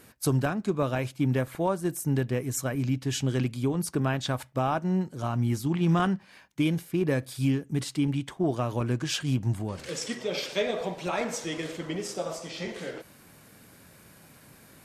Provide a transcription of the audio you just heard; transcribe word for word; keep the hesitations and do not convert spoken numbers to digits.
Zum Dank überreicht ihm der Vorsitzende der israelitischen Religionsgemeinschaft Baden, Rami Suleiman, den Federkiel, mit dem die Tora-Rolle geschrieben wurde. Es gibt ja strenge Compliance-Regeln für Minister, was Geschenke